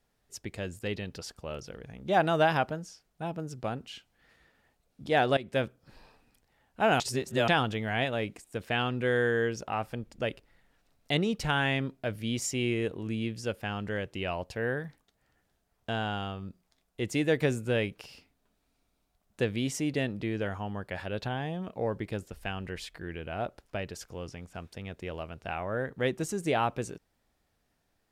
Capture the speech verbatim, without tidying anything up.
it's because they didn't disclose everything. Yeah, no, that happens. That happens a bunch. Yeah, like the, I don't know, it's challenging, right? Like the founders often, like anytime a V C leaves a founder at the altar, um, it's either because like the V C didn't do their homework ahead of time, or because the founder screwed it up by disclosing something at the eleventh hour, right? This is the opposite.